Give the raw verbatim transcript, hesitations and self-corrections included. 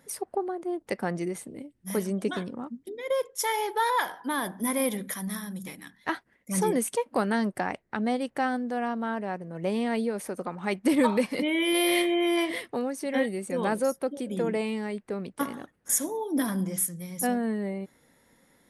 そこまでって感じですね。個人なるほど。まあ、的には。慣れちゃえば、まあ、慣れるかな、みたいなあ、感じ。そうです。結構なんか、アメリカンドラマあるあるの恋愛要素とかも入ってるんで へえ。面白えいですよ。っと、スト謎解きとーリー。恋愛とみたいな。あ、そうなんですね。それ、はい。